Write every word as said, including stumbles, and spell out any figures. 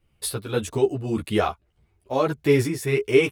ستلج کو عبور کیا اور تیزی سے ایک